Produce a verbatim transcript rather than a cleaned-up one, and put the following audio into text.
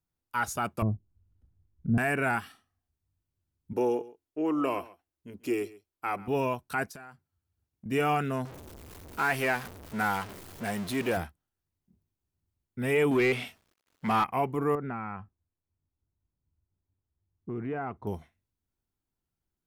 asatọ. Naira bụ ụlọ nke abụọ kacha dị ọnụ ahịa na Naịjirịa, na-ewe ma ọ bụrụ na Oriakụ